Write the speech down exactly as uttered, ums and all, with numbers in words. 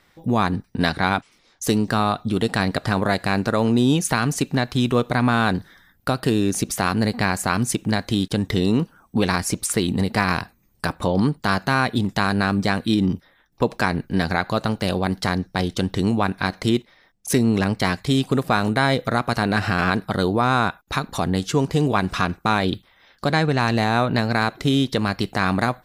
วันนะครับซึ่งก็อยู่ด้วยกันกับทางรายการตรงนี้สามสิบนาทีโดยประมาณก็คือ สิบสามนาฬิกาสามสิบนาทีจนถึงเวลา สิบสี่นาฬิกากับผมตาต้าอินตานามยางอินพบกันนะครับก็ตั้งแต่วันจันทร์ไปจนถึงวันอาทิตย์ซึ่งหลังจากที่คุณผู้ฟังได้รับประทานอาหารหรือว่าพักผ่อนในช่วงเที่ยงวันผ่านไปก็ได้เวลาแล้วนะครับที่จะมาติดตามรับ